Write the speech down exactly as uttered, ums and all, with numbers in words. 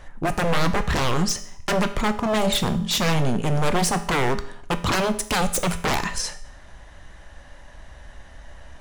with the marble pillars and the proclamation shining in letters of gold upon its gates of brass.